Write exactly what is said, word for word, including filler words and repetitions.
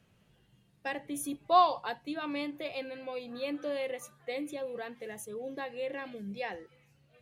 Participó activamente en el movimiento de resistencia durante la Segunda Guerra Mundial.